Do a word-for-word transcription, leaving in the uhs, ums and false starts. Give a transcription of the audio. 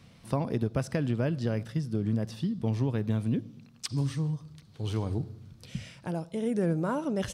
et de Pascale Duval, directrice de l'UNADFI. Bonjour et bienvenue. Bonjour. Bonjour à vous. Alors, Éric Delemare, merci